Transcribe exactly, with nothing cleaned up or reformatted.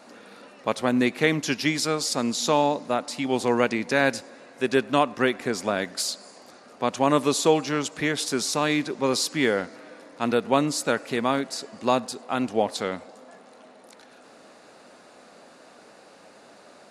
But when they came to Jesus and saw that he was already dead, they did not break his legs. But one of the soldiers pierced his side with a spear, and at once there came out blood and water.